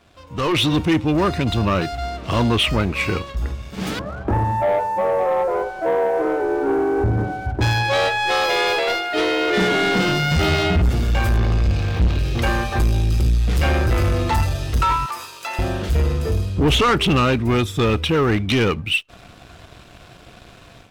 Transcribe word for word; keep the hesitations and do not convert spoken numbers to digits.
Those are the people working tonight on the Swing Shift. We'll start tonight with uh, Terry Gibbs.